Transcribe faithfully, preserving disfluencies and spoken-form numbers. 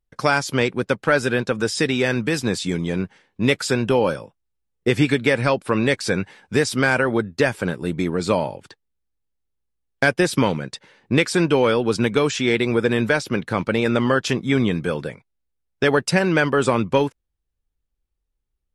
classmate with the president of the City End Business Union, Nixon Doyle. If he could get help from Nixon, this matter would definitely be resolved. At this moment, Nixon Doyle was negotiating with an investment company in the Merchant Union Building. There were ten members on both